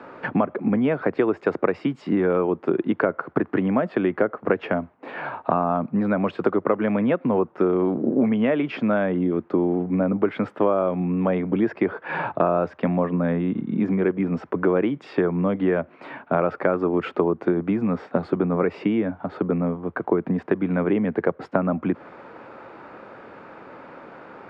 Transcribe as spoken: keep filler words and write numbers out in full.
Марк, мне хотелось тебя спросить вот, и как предпринимателя, и как врача. А, не знаю, может, такой проблемы нет, но вот у меня лично и вот у, наверное, большинства моих близких, а, с кем можно из мира бизнеса поговорить, многие рассказывают, что вот бизнес, особенно в России, особенно в какое-то нестабильное время, такая постоянная амплитуда.